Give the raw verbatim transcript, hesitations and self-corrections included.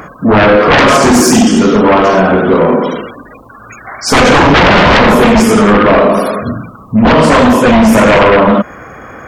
where Christ is seated at the right hand of God. Set your mind on things that are above, not on things that are on